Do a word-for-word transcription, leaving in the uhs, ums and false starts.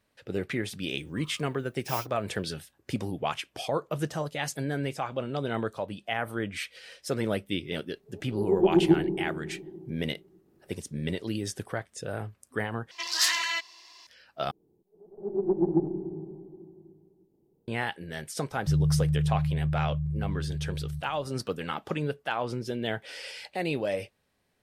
But there appears to be a reach number that they talk about in terms of people who watch part of the telecast. And then they talk about another number called the average, something like the, you know, the, the people who are watching on an average minute. I think it's minutely is the correct uh, grammar. Uh, yeah, and then sometimes it looks like they're talking about numbers in terms of thousands, but they're not putting the thousands in there. Anyway,